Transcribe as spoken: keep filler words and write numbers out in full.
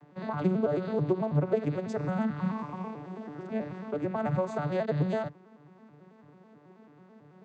paling baik untuk memperbaiki pencernaan. Ya, bagaimana kalau seandainya Anda punya